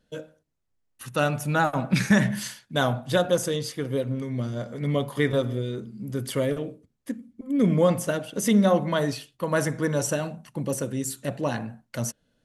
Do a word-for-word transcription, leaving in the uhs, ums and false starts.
Portanto, não, não, já pensei em inscrever-me numa, numa corrida de, de trail, tipo, no monte, sabes? Assim, algo mais, com mais inclinação, porque um passadiço é plano, cansa.